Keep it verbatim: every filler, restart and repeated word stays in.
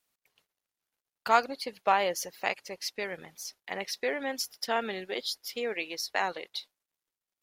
Cognitive bias affects experiments, and experiments determine in which theory is valid.